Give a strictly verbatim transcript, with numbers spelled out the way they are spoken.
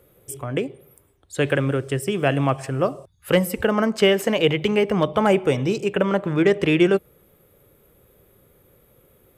తీసుకోండి. సో ఇక్కడ మీరు వచ్చేసి వాల్యూమ్ ఆప్షన్లో ఫ్రెండ్స్ ఇక్కడ మనం చేయాల్సిన ఎడిటింగ్ అయితే మొత్తం అయిపోయింది. ఇక్కడ మనకు వీడియో త్రీ డీలో